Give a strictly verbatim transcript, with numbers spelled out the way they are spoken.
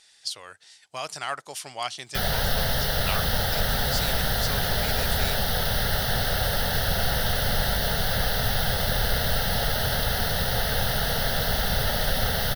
Or, well, it's an article from Washington Post. It's an article that you've seen in your social media feed.